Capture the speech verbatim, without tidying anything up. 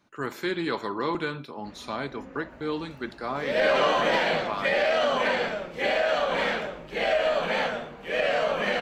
Graffiti of a rodent on side of brick building with guy in yellow. Kill him! Kill him! Kill him! Kill him! Kill him!